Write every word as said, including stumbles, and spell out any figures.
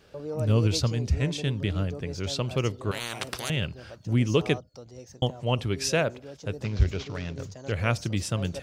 No, there's some intention behind things. There's some sort of grand plan. We look at, don't want to accept that things are just random. There has to be some intention.